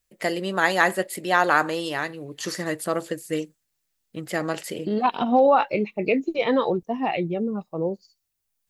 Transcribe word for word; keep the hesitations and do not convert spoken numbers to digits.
اتكلمي معاه، عايزة تسيبيه على العمية يعني وتشوفي هيتصرف ازاي. انتي عملتي ايه؟ لا، هو الحاجات دي انا قلتها ايامها خلاص.